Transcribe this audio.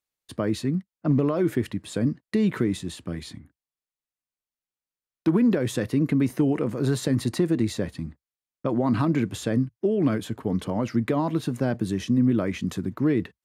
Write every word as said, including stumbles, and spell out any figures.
spacing, and below fifty percent decreases spacing. The window setting can be thought of as a sensitivity setting. At one hundred percent, all notes are quantized regardless of their position in relation to the grid.